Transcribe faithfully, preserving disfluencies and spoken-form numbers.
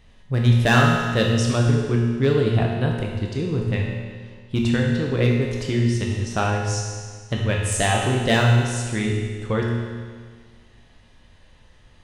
When he found that his mother would really have nothing to do with him, he turned away with tears in his eyes and went sadly down the street toward